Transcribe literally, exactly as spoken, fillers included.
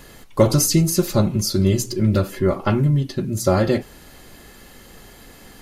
Gottesdienste fanden zunächst im dafür angemieteten Saal der